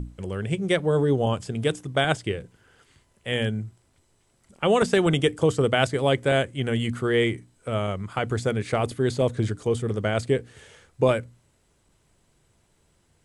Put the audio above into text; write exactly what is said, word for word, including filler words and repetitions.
and he can get wherever he wants, and he gets the basket. And I want to say when you get close to the basket like that, you know, you create um, high percentage shots for yourself because you're closer to the basket. But